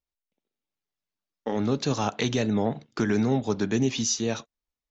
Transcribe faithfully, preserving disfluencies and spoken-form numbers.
On notera également que le nombre de bénéficiaires